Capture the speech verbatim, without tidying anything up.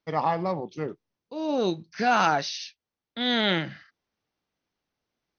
at a high level too. Oh gosh. Mm.